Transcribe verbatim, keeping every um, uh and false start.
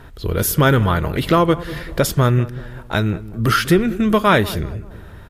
So, das ist meine Meinung. Ich glaube, dass man an bestimmten Bereichen